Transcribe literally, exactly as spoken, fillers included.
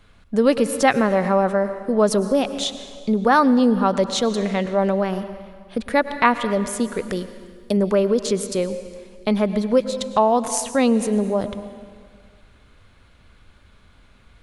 The wicked stepmother, however, who was a witch, and well knew how the children had run away, had crept after them secretly, in the way witches do, and had bewitched all the springs in the wood.